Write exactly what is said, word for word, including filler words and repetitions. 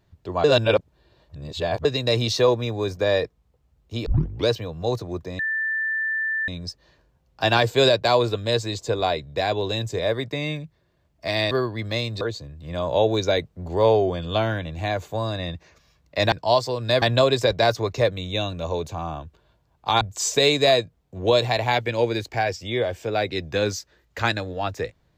through my and this shit. The thing that he showed me was that he blessed me with multiple things. And I feel that that was the message to, like, dabble into everything and remain a person, you know, always, like, grow and learn and have fun. And and I also never, I noticed that that's what kept me young the whole time. I'd say that what had happened over this past year, I feel like it does kind of want to